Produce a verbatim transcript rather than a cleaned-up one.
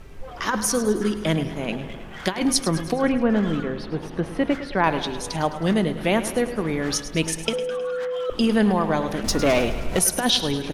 Absolutely anything. Guidance from forty women leaders with specific strategies to help women advance their careers makes it even more relevant today, especially with the